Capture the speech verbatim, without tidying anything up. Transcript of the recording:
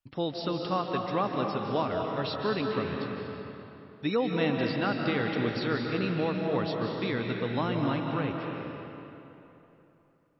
pulled so taut that droplets of water are spurting from it. The old man does not dare to exert any more force for fear that the line might break.